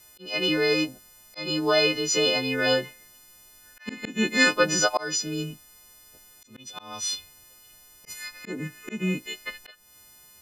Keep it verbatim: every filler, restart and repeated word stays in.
Any road. Anyway, they say any road. What does arse mean? It means off.